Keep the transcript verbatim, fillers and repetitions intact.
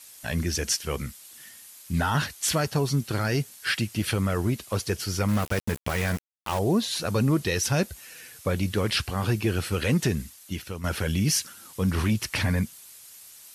eingesetzt würden. Nach zweitausenddrei stieg die Firma Reed aus der Zusammenarbeit mit Bayern aus, aber nur deshalb, weil die deutschsprachige Referentin die Firma verließ und Reed keinen